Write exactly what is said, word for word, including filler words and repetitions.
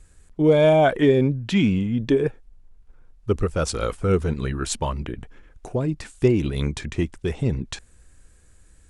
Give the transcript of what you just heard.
"Where indeed?" the Professor fervently responded, quite failing to take the hint.